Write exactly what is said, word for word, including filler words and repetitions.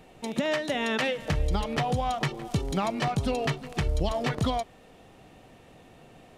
Tell them it. Number one, number two, one wake up.